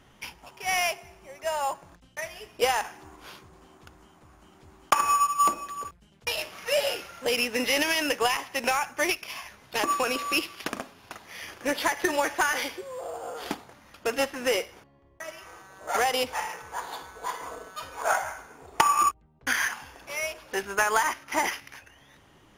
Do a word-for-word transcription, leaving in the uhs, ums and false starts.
Okay, here we go. Ready? Yeah. twenty feet! Ladies and gentlemen, the glass did not break at twenty feet. We're going to try two more times. But this is it. Ready? Ready? Okay. This is our last test.